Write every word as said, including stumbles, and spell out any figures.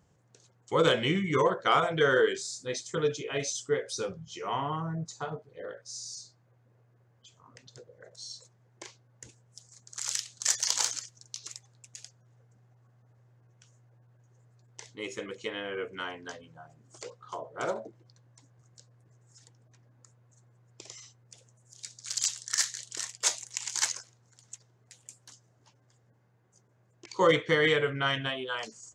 For the New York Islanders, nice trilogy ice scripts of John Tavares. John Tavares. Nathan McKinnon out of nine ninety-nine for Colorado. Corey Perry out of nine ninety-nine